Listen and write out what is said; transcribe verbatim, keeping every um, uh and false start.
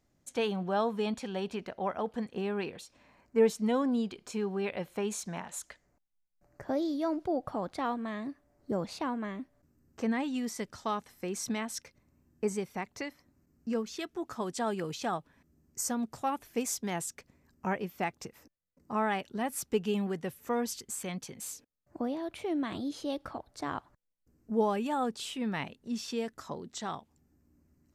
Stay in well-ventilated or open areas. There is no need to wear a face mask. 可以用布口罩吗？有效吗？ Can I use a cloth face mask? Is it effective? 有些布口罩有效。Some cloth face masks are effective. All right, let's begin with the first sentence. 我要去买一些口罩。我要去买一些口罩。